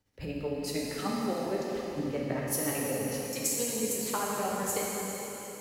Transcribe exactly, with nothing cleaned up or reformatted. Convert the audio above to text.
people to come forward and get vaccinated. Six million is a target I want to set